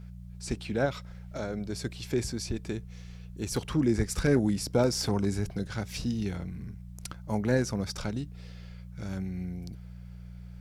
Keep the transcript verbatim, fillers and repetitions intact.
séculaire euh, de ce qui fait société. Et surtout les extraits où il se base sur les ethnographies euh, anglaises en Australie. Euh,